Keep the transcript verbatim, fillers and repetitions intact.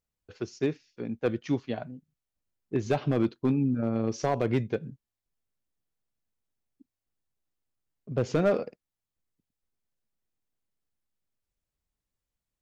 في الصيف انت بتشوف يعني الزحمة بتكون آه، صعبة جدا. بس انا